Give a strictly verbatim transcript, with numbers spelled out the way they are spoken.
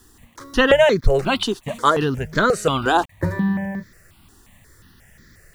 Serenay Tolga çifti ayrıldıktan sonra